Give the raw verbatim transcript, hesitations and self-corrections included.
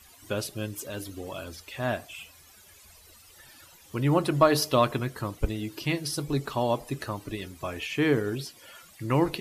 investments as well as cash. When you want to buy stock in a company, you can't simply call up the company and buy shares, nor can